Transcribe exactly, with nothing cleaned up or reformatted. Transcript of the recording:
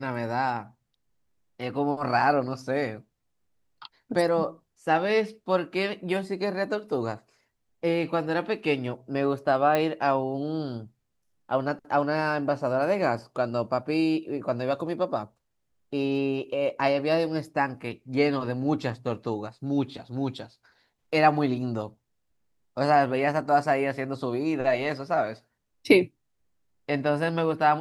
La verdad, es como raro, no sé. Pero, ¿sabes por qué yo sí querría tortugas? Eh, cuando era pequeño, me gustaba ir a un, a una, a una envasadora de gas, cuando papi, cuando iba con mi papá. Y eh, ahí había un estanque lleno de muchas tortugas, muchas, muchas. Era muy lindo. O sea, veías a todas ahí haciendo su vida y eso, ¿sabes? Sí. Entonces me gustaba